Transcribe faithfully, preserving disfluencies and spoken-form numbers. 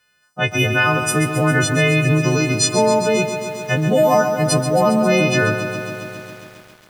Like the amount of three-pointers made in the leading school week, and more into one wager.